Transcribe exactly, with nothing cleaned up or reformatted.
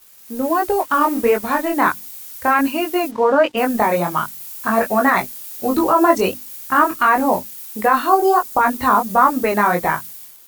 ᱱᱚᱣᱟ ᱫᱚ ᱟᱢ ᱵᱮᱵᱷᱟᱨ ᱨᱮᱱᱟᱜ ᱠᱟᱱᱦᱮᱲ ᱨᱮ ᱜᱚᱲᱚᱭ ᱮᱢ ᱫᱟᱲᱮᱭᱟᱢᱟ ᱟᱨ ᱚᱱᱟᱭ ᱩᱫᱩᱜ ᱟᱢᱟ ᱡᱮ ᱟᱢ ᱟᱨᱦᱚᱸ ᱜᱟᱦᱟᱣ ᱨᱮᱭᱟᱜ ᱯᱟᱱᱛᱷᱟ ᱵᱟᱢ ᱵᱮᱱᱟᱣ ᱮᱫᱟ ᱾